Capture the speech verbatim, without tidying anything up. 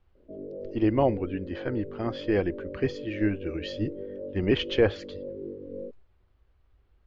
Il est membre d'une des familles princières les plus prestigieuses de Russie, les Mechtcherski.